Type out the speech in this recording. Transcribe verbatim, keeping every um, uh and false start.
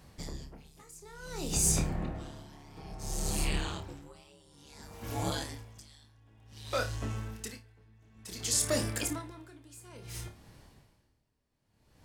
That's nice. What? But did it? Did it just speak? Is my mum